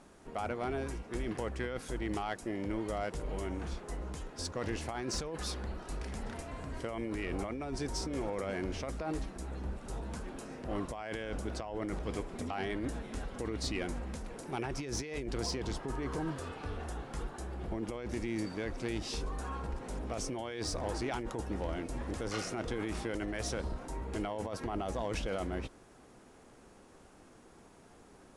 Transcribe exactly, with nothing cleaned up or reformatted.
Badewanne ist ein Importeur für die Marken Nougat und Scottish Fine Soaps. Firmen, die in London sitzen oder in Schottland und beide bezaubernde Produktreihen produzieren. Man hat hier sehr interessiertes Publikum und Leute, die wirklich was Neues auch sich angucken wollen. Und das ist natürlich für eine Messe genau, was man als Aussteller möchte.